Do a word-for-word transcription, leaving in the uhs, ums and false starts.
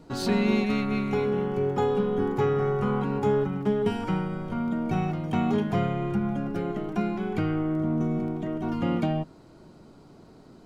the sea.